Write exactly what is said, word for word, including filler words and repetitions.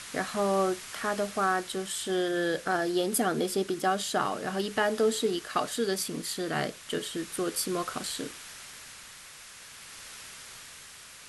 然后它的话就是呃演讲那些比较少，然后一般都是以考试的形式来就是做期末考试。